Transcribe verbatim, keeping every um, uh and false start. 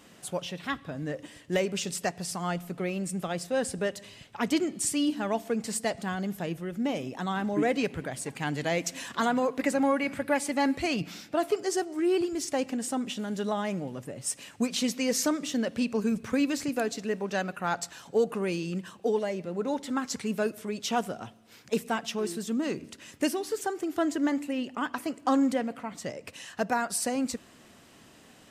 That's what should happen, that Labour should step aside for Greens and vice versa. But I didn't see her offering to step down in favour of me, and I'm already a progressive candidate, and I'm because I'm already a progressive M P. But I think there's a really mistaken assumption underlying all of this, which is the assumption that people who've previously voted Liberal Democrat or Green or Labour would automatically vote for each other if that choice was removed. There's also something fundamentally, I think, undemocratic about saying to